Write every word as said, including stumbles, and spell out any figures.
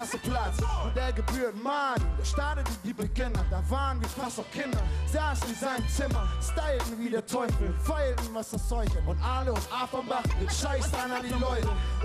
Platz und der gebührt Mali. Da starteten die Beginner, da waren wir fast auch Kinder. Saßen in seinem Zimmer, stylten wie der Teufel, feilten was das Zeug und alle und Affenbach, den Scheiß an die Leute.